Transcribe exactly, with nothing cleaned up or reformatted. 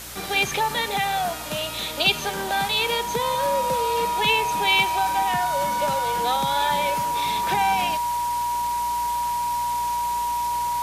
Please come and help me. Need somebody to tell me. Please, please, what the hell is going on?